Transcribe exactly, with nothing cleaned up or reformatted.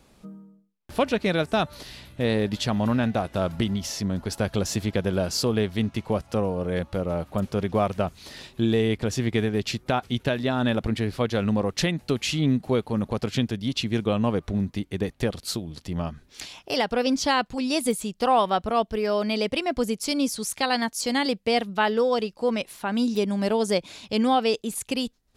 Foggia che in realtà eh, diciamo non è andata benissimo in questa classifica del Sole ventiquattro Ore per quanto riguarda le classifiche delle città italiane. La provincia di Foggia è al numero centocinque con quattrocentodieci virgola nove punti ed è terzultima. E la provincia pugliese si trova proprio nelle prime posizioni su scala nazionale per valori come famiglie numerose e nuove iscritte